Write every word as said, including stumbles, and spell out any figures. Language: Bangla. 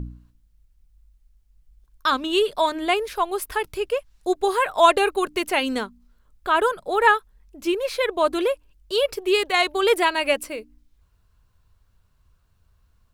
আমি এই অনলাইন সংস্থার থেকে উপহার অর্ডার করতে চাই না কারণ ওরা জিনিসের বদলে ইঁট দিয়ে দেয় বলে জানা গেছে।